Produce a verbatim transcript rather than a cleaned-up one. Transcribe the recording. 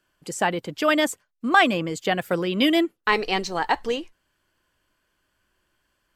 decided to join us. My name is Jennifer Lee Noonan. I'm Angela Epley.